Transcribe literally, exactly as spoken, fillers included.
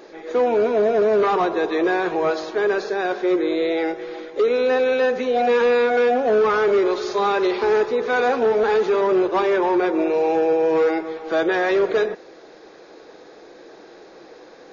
ثم رددناه أسفل سافلين إلا الذين آمنوا وعملوا الصالحات فلهم أجر غير ممنون. فما يكذب